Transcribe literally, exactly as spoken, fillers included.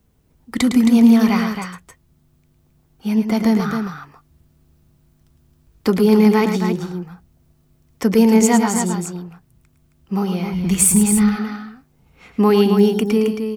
Kdo by mě měl rád? Jen tebe mám. Tobě nevadím, tobě nezavazím. Moje vysněná, moje nikdy